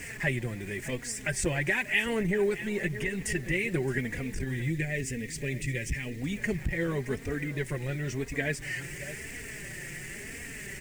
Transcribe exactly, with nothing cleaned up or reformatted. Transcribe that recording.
How you doing today, folks? So I got Alan here with me again today that we're going to come through you guys and explain to you guys how we compare over thirty different lenders with you guys.